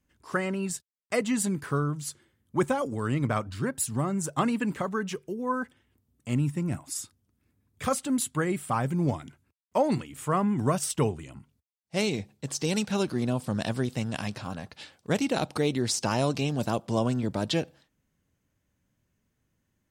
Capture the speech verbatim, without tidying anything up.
crannies, edges, and curves without worrying about drips, runs, uneven coverage, or anything else. Custom Spray five in one. Only from Rust-Oleum. Hey, it's Danny Pellegrino from Everything Iconic. Ready to upgrade your style game without blowing your budget?